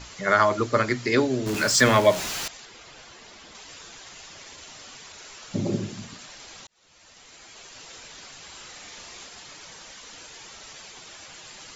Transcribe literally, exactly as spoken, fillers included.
يعني انا هقول لكم انا جبت ايه ونقسمها برضه.